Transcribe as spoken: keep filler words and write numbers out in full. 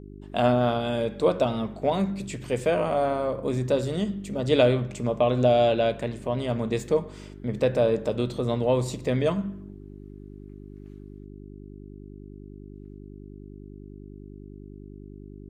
Euh, toi, tu as un coin que tu préfères euh, aux États-Unis? Tu m'as dit là, tu m'as parlé de la, la Californie à Modesto, mais peut-être tu as, d'autres endroits aussi que tu aimes bien?